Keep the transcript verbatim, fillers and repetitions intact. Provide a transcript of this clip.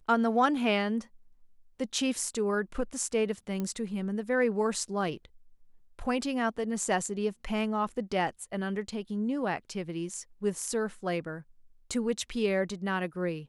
On the one hand, the chief steward put the state of things to him in the very worst light, pointing out the necessity of paying off the debts and undertaking new activities with serf labor, to which Pierre did not agree.